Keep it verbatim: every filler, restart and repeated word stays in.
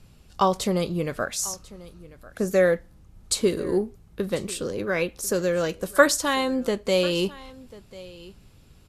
alternate universe. Alternate universe. Because there are two eventually, two, right? So they're like the first time that they, that they